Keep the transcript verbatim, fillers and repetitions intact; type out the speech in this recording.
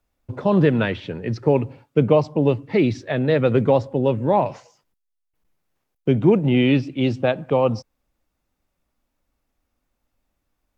condemnation. It's called the gospel of peace and never the gospel of wrath. The good news is that God's